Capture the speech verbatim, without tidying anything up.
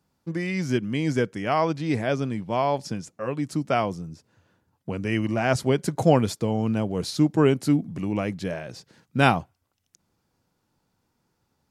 these, it means that theology hasn't evolved since early two thousands when they last went to Cornerstone and were super into Blue Like Jazz. Now,